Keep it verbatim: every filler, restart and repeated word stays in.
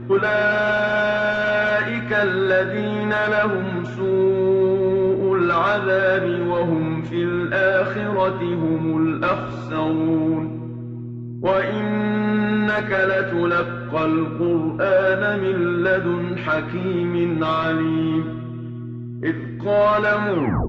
أولئك الذين لهم سوء العذاب وهم في الآخرة هم الأخسرون وإنك لتلقى القرآن من لدن حكيم عليم إذ قال